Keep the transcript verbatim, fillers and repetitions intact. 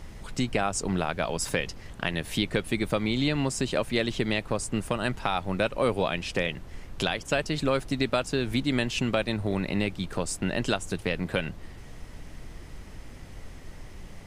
die Gasumlage ausfällt. Eine vierköpfige Familie muss sich auf jährliche Mehrkosten von ein paar hundert Euro einstellen. Gleichzeitig läuft die Debatte, wie die Menschen bei den hohen Energiekosten entlastet werden können.